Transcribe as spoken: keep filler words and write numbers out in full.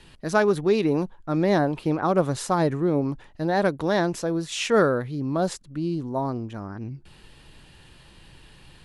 As I was waiting, a man came out of a side room, and at a glance I was sure he must be Long John.